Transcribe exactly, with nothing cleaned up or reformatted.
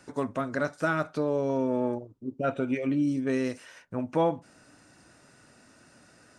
Col pangrattato, buttato di olive, e un po'